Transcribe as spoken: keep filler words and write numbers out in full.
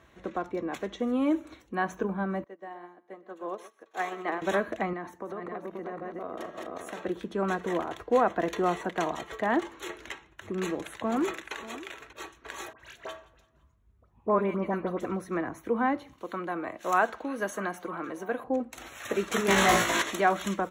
To papier na pečenie, nastrúhame teda tento vosk aj na vrch, aj na spodok, aby teda sa prichytil na tú látku a prepila sa tá látka tým voskom. Poriadne tam toho musíme nastruhať, potom dáme látku, zase nastruháme z vrchu, prikryjeme ďalším papierom.